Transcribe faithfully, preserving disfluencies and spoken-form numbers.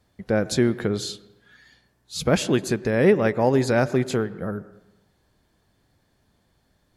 like that too, because especially today, like all these athletes are, are